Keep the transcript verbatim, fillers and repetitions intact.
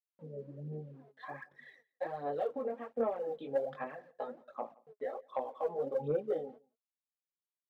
อืม ค่ะ เอ่อ แล้วคุณน่ะพักนอนกี่โมงคะ? ตอนขอ เดี๋ยวขอข้อมูลตรงนี้นิดหนึ่ง